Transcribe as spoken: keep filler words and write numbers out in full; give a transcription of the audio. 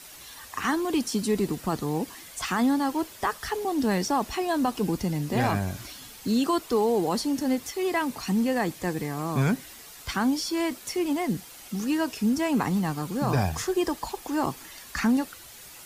아무리 지지율이 높아도 사 년하고 딱 한 번 더해서 팔 년밖에 못 했는데요. 네. 이것도 워싱턴의 틀니랑 관계가 있다 그래요. 네? 당시의 틀니는 무게가 굉장히 많이 나가고요. 네. 크기도 컸고요. 강력